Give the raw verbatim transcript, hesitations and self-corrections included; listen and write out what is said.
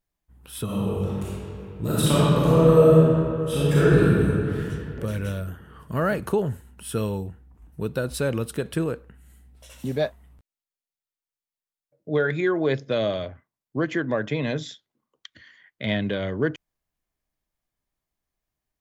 So let's talk about uh, some Jersey. But uh, all right, cool. So with that said, let's get to it. You bet. We're here with uh, Richard Martinez, and uh, Richard